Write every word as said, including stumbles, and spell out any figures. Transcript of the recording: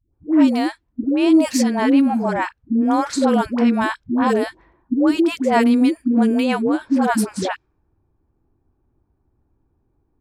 खायनो बे नेरसोनारि महरा नर्स सलन्थाइमा आरो वैदिक जारिमिन मोन्नैयावबो सरासनस्रा।